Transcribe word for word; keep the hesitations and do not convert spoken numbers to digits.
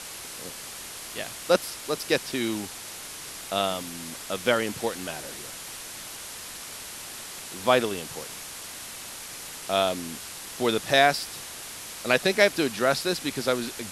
Yeah, let's let's get to um, a very important matter here. Vitally important. Um, for the past, and I think I have to address this because I was